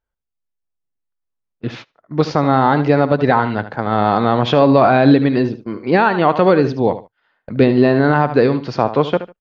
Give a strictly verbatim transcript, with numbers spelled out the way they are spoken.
إف- بص انا عندي، انا بدري عنك، انا انا ما شاء الله اقل من أسب... يعني يعتبر اسبوع، ب- لان انا هبدأ يوم تسعتاشر.